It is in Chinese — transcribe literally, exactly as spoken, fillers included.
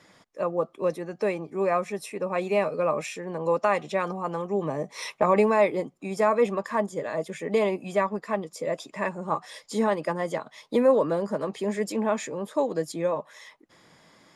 呃，我我觉得对，如果要是去的话，一定要有一个老师能够带着，这样的话能入门。然后另外，人瑜伽为什么看起来就是练瑜伽会看着起来体态很好？就像你刚才讲，因为我们可能平时经常使用错误的肌肉。